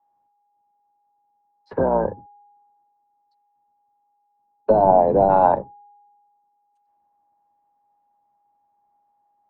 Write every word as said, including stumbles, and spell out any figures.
ใช่ได้ได้